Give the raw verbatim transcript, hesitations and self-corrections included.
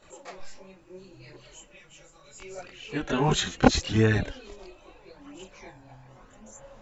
это очень впечатляет